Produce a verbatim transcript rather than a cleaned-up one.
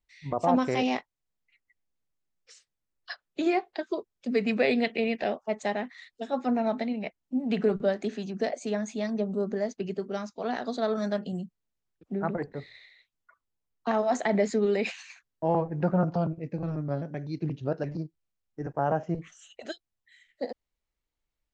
Nggak Sama pakai. kayak iya, aku tiba-tiba ingat ini tahu acara. Kakak pernah nonton ini nggak? Ini di Global T V juga siang-siang jam dua belas begitu pulang sekolah aku selalu nonton ini dulu. Apa itu? Awas ada Sule. Oh, itu kan nonton, itu kan nonton banget lagi, itu lucu banget lagi. Itu parah sih. Itu